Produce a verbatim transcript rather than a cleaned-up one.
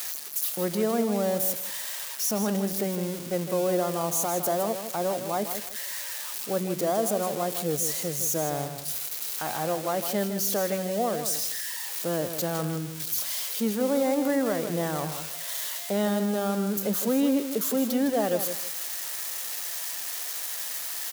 We're dealing with someone who's been been bullied on all sides. I don't I don't like what he does. I don't like his his. Uh, I, I don't like him starting wars, but um, he's really angry right now. And um, if we if we do that, if